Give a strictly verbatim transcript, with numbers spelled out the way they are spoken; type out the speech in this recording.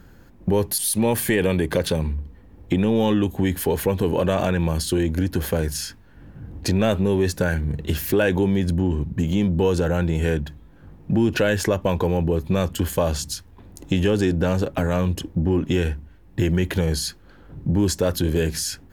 But small fear don dey catch am. E no wan look weak for front of other animals, so e gree to fight. The gnat no waste time. E fly go meet bull, begin buzz around him head. Bull try slap am comot, but gnat too fast. E just dey dance around bull ear, dey make noise. Bull start to vex.